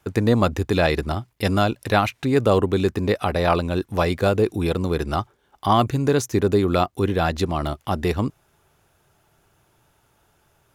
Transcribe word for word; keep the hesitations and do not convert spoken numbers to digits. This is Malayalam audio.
ത്തിന്റെ മധ്യത്തിലായിരുന്ന, എന്നാൽ രാഷ്ട്രീയ ദൗർബല്യത്തിന്റെ അടയാളങ്ങൾ വൈകാതെ ഉയർന്നുവരുന്ന, ആഭ്യന്തര സ്ഥിരതയുള്ള ഒരു രാജ്യമാണ് അദ്ദേഹം